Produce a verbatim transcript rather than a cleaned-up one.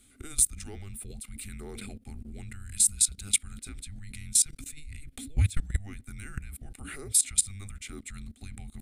As the drama unfolds, we cannot help but wonder, is this a desperate attempt to regain sympathy, a ploy to rewrite the narrative, or perhaps just another chapter in the playbook of